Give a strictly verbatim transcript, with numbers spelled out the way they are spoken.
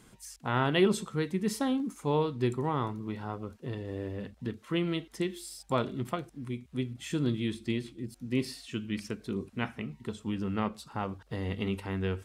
And I also created the same for the ground. We have uh, the primitives. Well, in fact, we, we shouldn't use this. It's, this should be set to nothing because we do not have uh, any kind of